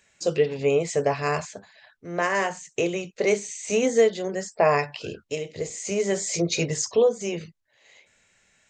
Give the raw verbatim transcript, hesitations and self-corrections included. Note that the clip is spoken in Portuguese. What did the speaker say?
sobrevivência da raça, mas ele precisa de um destaque, ele precisa se sentir exclusivo.